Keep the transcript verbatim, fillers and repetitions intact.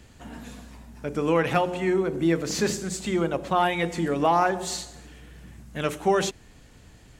Let the Lord help you and be of assistance to you in applying it to your lives. And of course,